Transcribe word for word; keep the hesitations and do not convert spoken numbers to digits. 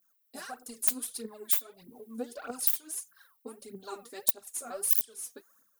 Er hat die Zustimmung schon im Umweltausschuss und im Landwirtschaftsausschuss bekommen.